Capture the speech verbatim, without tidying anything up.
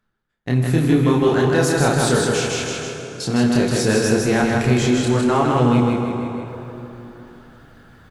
And Findu Mobile and Desktop Search. Symantec says that the applications were not only